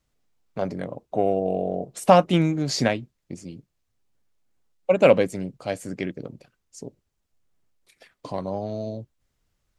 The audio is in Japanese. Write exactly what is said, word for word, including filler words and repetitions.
なんていうの、こう、スターティングしない。別に。あれたら別に返し続けるけど、みたいな。そう。かなぁ。